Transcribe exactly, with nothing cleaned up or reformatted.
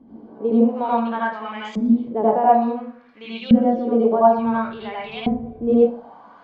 les mouvements migratoires massifs, la famine, les violations des droits humains et la guerre n'est